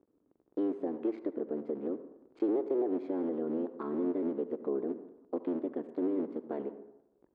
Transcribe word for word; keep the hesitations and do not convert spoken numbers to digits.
ఈ సంక్లిష్ట ప్రపంచంలో చిన్న చిన్న విషయాలలోనే ఆనందాన్ని వెతుక్కోవడం ఒకంత కష్టమే అని చెప్పాలి.